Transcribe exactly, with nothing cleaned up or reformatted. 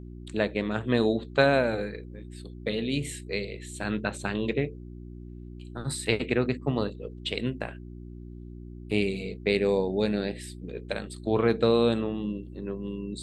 La que más me gusta de, de sus pelis es Santa Sangre. No sé, creo que es como del ochenta. Eh, pero bueno, es, transcurre todo en un, en un